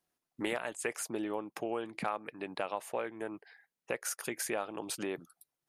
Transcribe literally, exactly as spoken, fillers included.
Mehr als sechs Millionen Polen kamen in den darauffolgenden sechs Kriegsjahren ums Leben.